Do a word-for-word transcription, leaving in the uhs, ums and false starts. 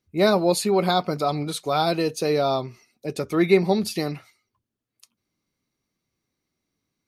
Yeah, we'll see what happens. I'm just glad it's a um, it's a three game homestand.